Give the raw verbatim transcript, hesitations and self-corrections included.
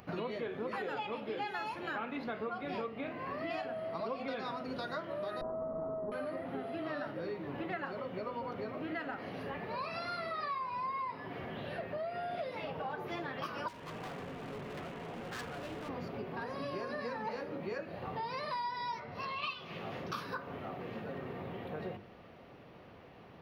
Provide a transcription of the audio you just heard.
ঢোক গেল ঢোক গেল ঢোক গেল কান্দিস না ঢোক গেল ঢোক গেল ঢোক গেল আমার দিকে তাকা তাকা গিলেলা গিলেলা গেল বাবা গেল গিলেলা এই টর্চে না রে কেউ তো মুশকিল কাজ গেল গেল গেল গেল আচ্ছা